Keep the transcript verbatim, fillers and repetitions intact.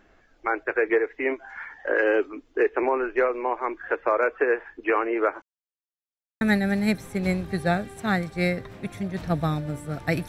منطقه گرفتیم احتمال ziyad ما هم خسارت cani ve hemen hemen hepsinin güzel. Sadece üçüncü tabağımızı, ay